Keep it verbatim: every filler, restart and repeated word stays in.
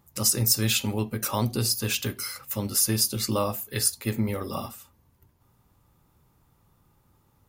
Das inzwischen wohl bekannteste Stück von The Sisters Love ist "Give Me Your Love".